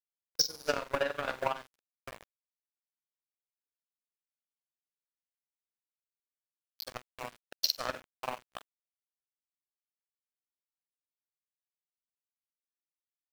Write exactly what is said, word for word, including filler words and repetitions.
This is uh, whatever I want. So I'm going to start it off.